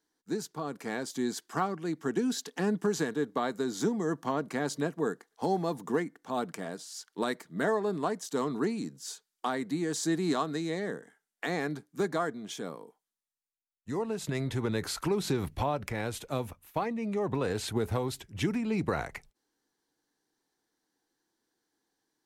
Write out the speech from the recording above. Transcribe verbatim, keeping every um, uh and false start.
This podcast is proudly produced and presented by the Zoomer Podcast Network, home of great podcasts like Marilyn Lightstone Reads, Idea City on the Air, and The Garden Show. You're listening to an exclusive podcast of Finding Your Bliss with host Judy Liebrack.